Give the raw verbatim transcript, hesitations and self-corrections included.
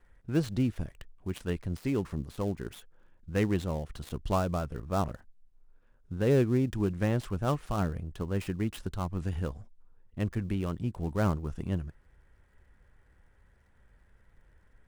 This defect, which they concealed from the soldiers, they resolved to supply by their valor. They agreed to advance without firing till they should reach the top of the hill, and could be on equal ground with the enemy.